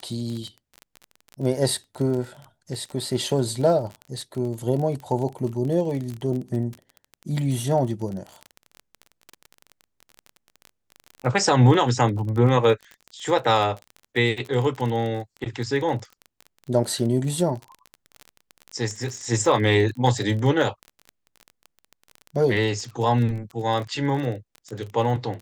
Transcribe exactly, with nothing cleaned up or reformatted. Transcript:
qui... Mais est-ce que, est-ce que ces choses-là, est-ce que vraiment ils provoquent le bonheur ou ils donnent une illusion du bonheur? Après, c'est un bonheur, mais c'est un bonheur. euh, Tu vois, t'as t'es heureux pendant quelques secondes. Donc c'est une illusion. C'est c'est- c'est ça, mais bon, c'est du bonheur. Oui, Mais c'est pour un, pour un petit moment. Ça dure pas longtemps.